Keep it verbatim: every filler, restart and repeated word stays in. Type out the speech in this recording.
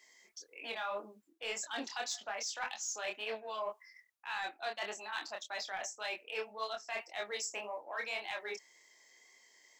you know, is untouched by stress. Like it will, uh, or that is not touched by stress. Like it will affect every single organ, every